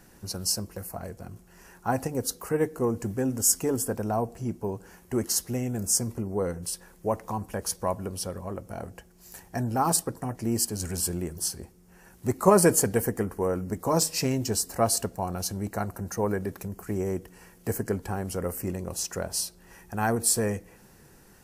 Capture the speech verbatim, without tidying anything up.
and simplify them. I think it's critical to build the skills that allow people to explain in simple words what complex problems are all about. And last but not least is resiliency. Because it's a difficult world, because change is thrust upon us and we can't control it, it can create difficult times or a feeling of stress. And I would say